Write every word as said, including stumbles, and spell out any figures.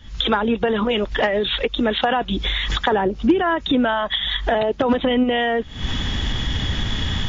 كما علي البلهوين كما الفارابي في قلعة الكبيرة كما تو مثلا